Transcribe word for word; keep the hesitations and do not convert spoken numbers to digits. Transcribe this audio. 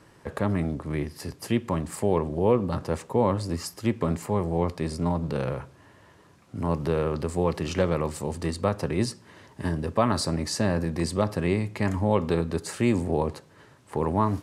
coming with three point four volt, but of course this three point four volt is not the not the, the voltage level of, of these batteries, and the Panasonic said this battery can hold the, the three volt for one